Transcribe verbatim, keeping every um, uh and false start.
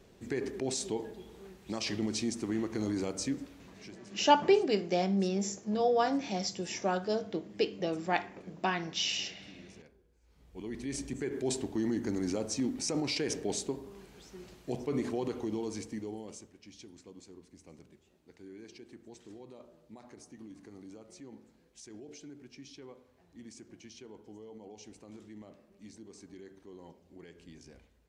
pet posto naših domaćinstava ima kanalizaciju. Shopping with them means no one has to struggle to pick the right bunch. Od ovih trideset pet posto koji imaju kanalizaciju, samo šest posto otpadnih voda koje dolaze iz tih domova se prečišćava u skladu sa evropskim standardima. Dakle, devedeset četiri posto voda, makar stiglo i kanalizacijom, se uopšte ne prečišćava ili se prečišćava po veoma lošim standardima i izliva se direktno u reke i jezera.